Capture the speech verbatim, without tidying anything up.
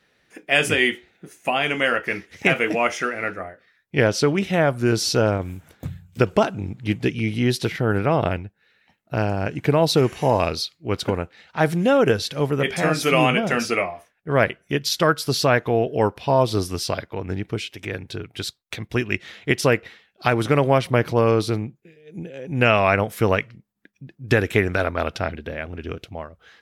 as a fine American, have a washer and a dryer. Yeah, so we have this, um, the button you, that you use to turn it on. Uh, you can also pause what's going on. I've noticed over the it past turns it on, months, it turns it off. Right. It starts the cycle or pauses the cycle, and then you push it again to just completely. It's like I was going to wash my clothes, and no, I don't feel like dedicating that amount of time today. I'm going to do it tomorrow.